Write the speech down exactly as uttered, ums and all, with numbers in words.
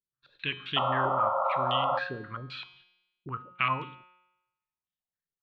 stick figure of three segments without